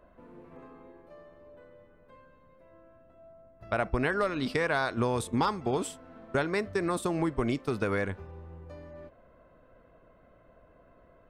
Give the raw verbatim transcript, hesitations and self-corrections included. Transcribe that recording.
Para ponerlo a la ligera, los mambos realmente no son muy bonitos de ver.